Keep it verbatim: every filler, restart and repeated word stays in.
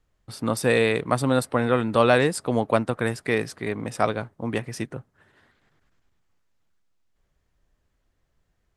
Pues, no sé, más o menos ponerlo en dólares, como cuánto crees que es que me salga un viajecito.